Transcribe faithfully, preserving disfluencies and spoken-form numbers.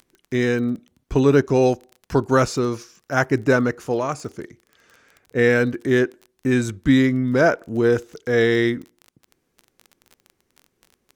in political, progressive, academic philosophy. And it is being met with a